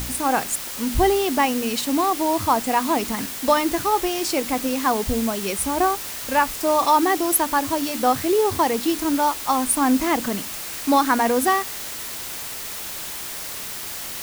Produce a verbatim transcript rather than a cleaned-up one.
ساراست. پل بین شما و خاطره هایتان. با انتخاب شرکت هواپیمایی سارا رفت و آمد و سفرهای داخلی و خارجیتان را آسان تر کنید. ما همه روزه